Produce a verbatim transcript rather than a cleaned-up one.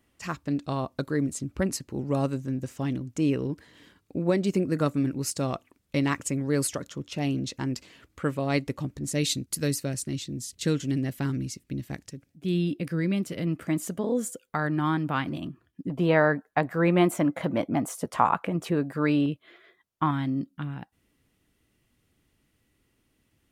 happened are agreements in principle rather than the final deal. When do you think the government will start enacting real structural change and provide the compensation to those First Nations children and their families who've been affected? The agreement in principles are non-binding. They are agreements and commitments to talk and to agree on uh,